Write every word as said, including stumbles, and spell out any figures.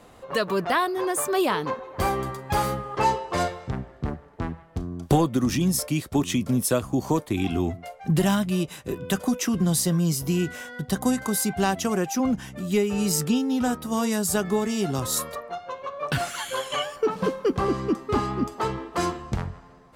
Da bo dan nasmejan. Po družinskih počitnicah v hotelu. Dragi, tako čudno se mi zdi. Takoj, ko si plačal račun, je izginila tvoja zagorelost.